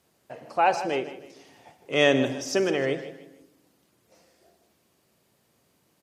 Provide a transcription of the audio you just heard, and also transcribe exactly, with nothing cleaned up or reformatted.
classmate in seminary